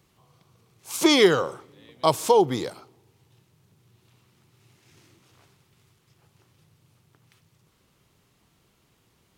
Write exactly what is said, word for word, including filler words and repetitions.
Fear, a phobia.